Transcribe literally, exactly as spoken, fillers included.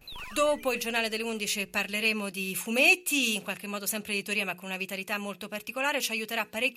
Dopo il giornale delle undici parleremo di fumetti, in qualche modo sempre editoria ma con una vitalità molto particolare. Ci aiuterà parecchio